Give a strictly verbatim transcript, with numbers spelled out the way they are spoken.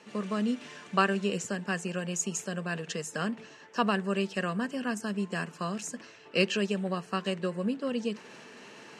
قربانی برای احسان پذیران سیستان و بلوچستان، تبلور کرامت رضوی در فارس، اجرای موفق دومین دوره